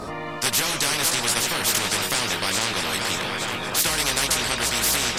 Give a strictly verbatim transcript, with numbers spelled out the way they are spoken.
The Zhou dynasty was the first to have been founded by Mongoloid people. Starting in nineteen hundred B C,